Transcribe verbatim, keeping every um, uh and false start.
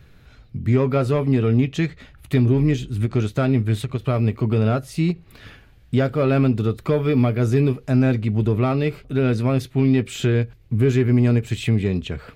biogazowni rolniczych, w tym również z wykorzystaniem wysokosprawnej kogeneracji, jako element dodatkowy magazynów energii budowlanych realizowanych wspólnie przy wyżej wymienionych przedsięwzięciach.